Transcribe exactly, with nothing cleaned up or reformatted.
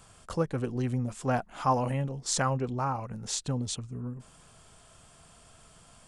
click of it leaving the flat, hollow handle sounded loud in the stillness of the room.